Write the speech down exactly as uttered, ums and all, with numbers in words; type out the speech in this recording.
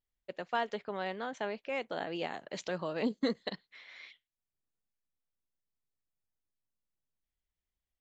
que te falta, es como de, no, ¿sabes qué? Todavía estoy joven.